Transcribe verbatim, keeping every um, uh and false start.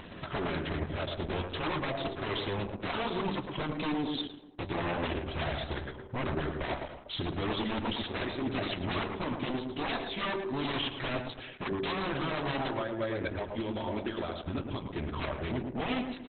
Carpentry Festival, twenty bucks a person, thousands of pumpkins, but they're all made of plastic. What a rip-off. So to those of you who slice and dice real pumpkins, bless your ghoulish pets, you're darn hard along the right way and to help you along with your last-minute pumpkin carving, right?